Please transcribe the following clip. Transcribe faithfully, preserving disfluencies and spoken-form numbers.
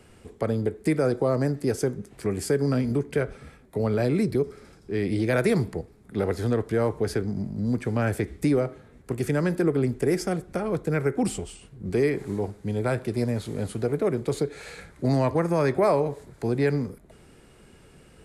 para invertir adecuadamente y hacer florecer una industria como la del litio eh, y llegar a tiempo. La participación de los privados puede ser mucho más efectiva porque finalmente lo que le interesa al Estado es tener recursos de los minerales que tiene en su, en su territorio. Entonces, unos acuerdos adecuados podrían